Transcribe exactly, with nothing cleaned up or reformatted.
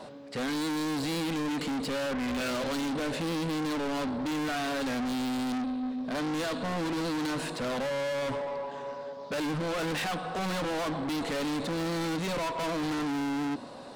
تنزيل الكتاب لا ريب فيه من رب العالمين. أم يقولون افتراه بل هو الحق من ربك لتنذر قوما